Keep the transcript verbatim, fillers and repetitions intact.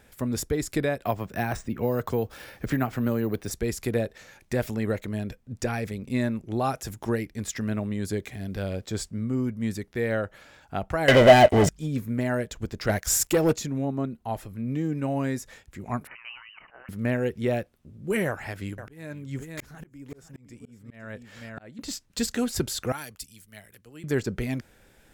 from the Space Cadet off of Ask the Oracle. If you're not familiar with the Space Cadet, definitely recommend diving in. Lots of great instrumental music and uh, just mood music there. Uh, prior to that was Eve Merritt with the track Skeleton Woman off of New Noise. If you aren't Eve Merritt yet, where have you been? You've got to be listening to Eve Merritt. Uh, you just, just go subscribe to Eve Merritt. I believe there's a band